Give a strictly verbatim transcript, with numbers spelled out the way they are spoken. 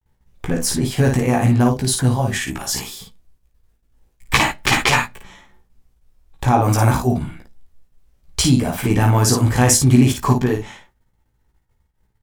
Plötzlich hörte er ein lautes Geräusch über sich. Klack, klack, klack. Talon sah nach oben. Tigerfledermäuse umkreisten die Lichtkuppel.